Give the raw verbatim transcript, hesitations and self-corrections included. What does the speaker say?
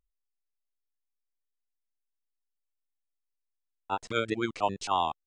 At Wukong Cha.